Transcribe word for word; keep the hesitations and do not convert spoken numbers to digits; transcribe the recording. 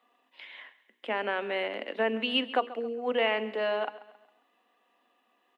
क्या नाम है, रणवीर कपूर एंड